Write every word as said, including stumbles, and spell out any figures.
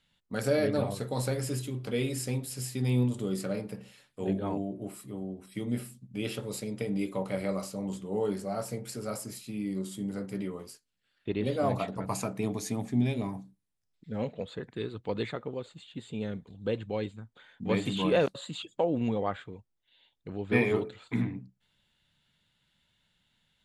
Mas é, não, Legal, você consegue assistir o três sem assistir nenhum dos dois. Você vai, ente- o, legal. o, o, fi- o filme deixa você entender qual que é a relação dos dois lá, sem precisar assistir os filmes anteriores. É legal, Interessante, cara. Pra cara. passar tempo assim, é um filme legal. Não, com certeza. Pode deixar que eu vou assistir, sim. É o Bad Boys, né? Vou Bad assistir, é, eu Boys. assisti só um, eu acho. Eu vou ver É, os eu, outros.